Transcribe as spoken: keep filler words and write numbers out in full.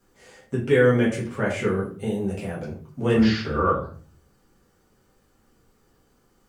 the barometric pressure in the cabin. When sure.